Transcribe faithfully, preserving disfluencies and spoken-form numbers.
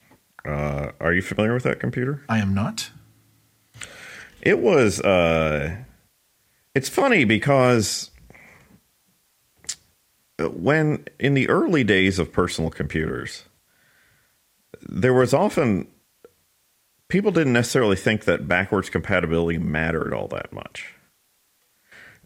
Uh, are you familiar with that computer? I am not. It was, uh, it's funny because when in the early days of personal computers, there was often, people didn't necessarily think that backwards compatibility mattered all that much.